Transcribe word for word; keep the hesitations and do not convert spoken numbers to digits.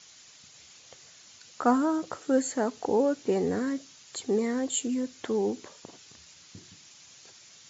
как высоко пинать мяч ютуб